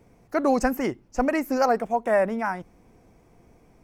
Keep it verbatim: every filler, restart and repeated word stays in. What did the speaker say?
ก็ดูฉันสิฉันไม่ได้ซื้ออะไรก็เพราะแกนี่ไง